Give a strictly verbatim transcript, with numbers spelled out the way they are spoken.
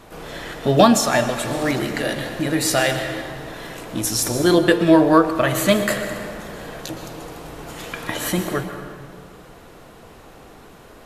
Well, one side looks really good. The other side needs just a little bit more work, but I think, I think we're